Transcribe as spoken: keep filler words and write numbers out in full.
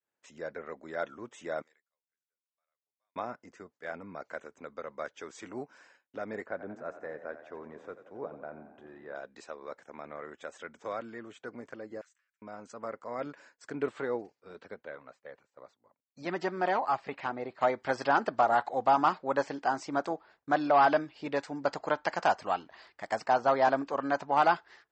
እያደረጉ ያሉት የአሜሪካው ፕሬዝዳንት ባራክ ኦባማ ኢትዮጵያንም ማካተት ነበረባቸው ሲሉ ለአሜሪካ ድምጽ አስተያየታቸውን የሰጡ አንዳንድ የአዲስ አበባ ከተማ ነዋሪዎች አስረድተዋል። ሌሎች ደግሞ የተለየ አስተያየት አንጸባርቀዋል። እስክንድር ፍሬው ተከታዩን አስተያየት አሰባስቧል። የመጀመሪያው አፍሪካ አሜሪካዊ ፕሬዝዳንት ባራክ ኦባማ ወደ ስልጣን ሲመጡ መላው ዓለም ሂደቱን በትኩረት ተከታትሏል። ከቀዝቃዛው የዓለም ጦርነት በኋላ